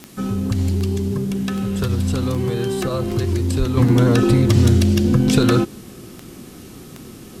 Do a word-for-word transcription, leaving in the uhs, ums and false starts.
चलो चलो मेरे साथ लेके चलो मैं अतीत में, चलो